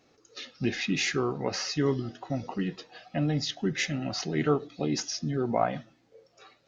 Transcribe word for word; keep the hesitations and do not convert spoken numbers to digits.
The fissure was sealed with concrete and the inscription was later placed nearby.